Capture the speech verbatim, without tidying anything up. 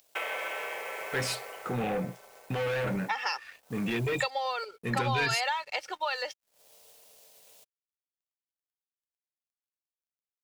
pues, como moderna. Ajá. ¿Me entiendes? Como, Entonces, como era, es como el